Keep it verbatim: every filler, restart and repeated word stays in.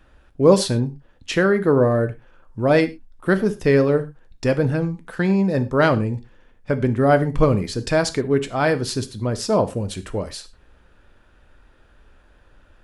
Wilson, Cherry Garrard, Wright, Griffith Taylor, Debenham, Crean, and Browning have been driving ponies, a task at which I have assisted myself once or twice.